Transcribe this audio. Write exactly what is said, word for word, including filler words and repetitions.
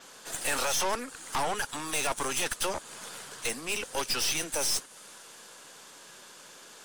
en razón a un megaproyecto en mil ochocientas